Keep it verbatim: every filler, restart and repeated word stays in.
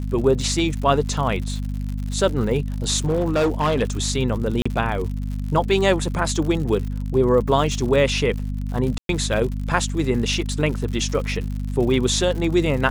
but were deceived by the tides. Suddenly, a small low islet was seen on the lee bow. Not being able to pass to windward, we were obliged to wear ship, and in doing so, passed within the ship's length of destruction, for we were certainly within that